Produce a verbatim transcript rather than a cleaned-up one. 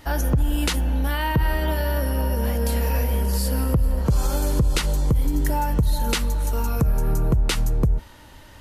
Doesn't even matter. I tried so hard and got so far.